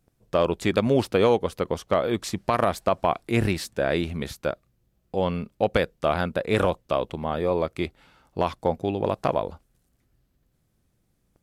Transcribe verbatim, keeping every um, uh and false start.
erottaudut siitä muusta joukosta, koska yksi paras tapa eristää ihmistä on opettaa häntä erottautumaan jollakin lahkoon kuuluvalla tavalla.